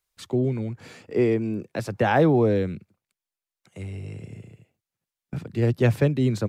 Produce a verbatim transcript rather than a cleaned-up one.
sko nogen. Øh, altså, der er jo... Øh, øh, jeg, jeg fandt en, som